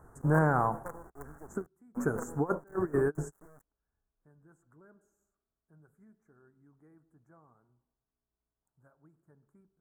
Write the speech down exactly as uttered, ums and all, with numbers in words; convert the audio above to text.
now. So teach us what there is in this glimpse in the future you gave to John that we can keep